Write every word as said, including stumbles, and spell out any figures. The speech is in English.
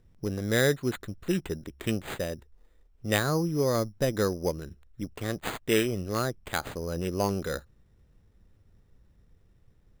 When the marriage was completed, the king said, "Now you are a beggar woman. You can't stay in my castle any longer."